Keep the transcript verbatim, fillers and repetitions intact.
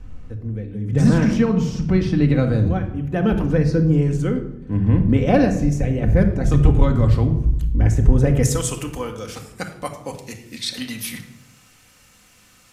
cette nouvelle-là. Évidemment, discussion du souper chez les Gravel. Oui, évidemment, elle trouvait ça niaiseux. Mm-hmm. Mais elle, elle ça y a fait... Surtout pour un gars chauve. Ben, elle s'est posé la question, surtout pour un gars chauve. Je l'ai vu.